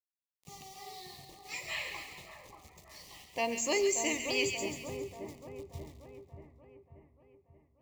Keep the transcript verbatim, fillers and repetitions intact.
Танцуем все вместе.